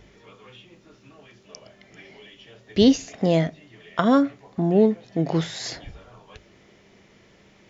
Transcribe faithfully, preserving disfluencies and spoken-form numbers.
песня амунгус